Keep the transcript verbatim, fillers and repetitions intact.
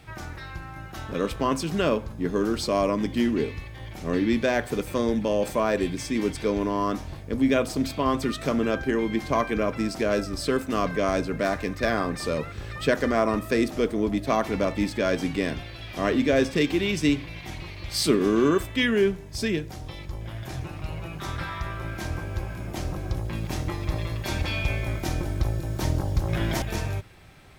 Let our sponsors know you heard or saw it on the Guru. All right, we'll be back for the Foam Ball Friday to see what's going on. And we got some sponsors coming up here. We'll be talking about these guys. The Surf Knob guys are back in town, so check them out on Facebook, and we'll be talking about these guys again. All right, you guys take it easy. Surf Guru. See ya.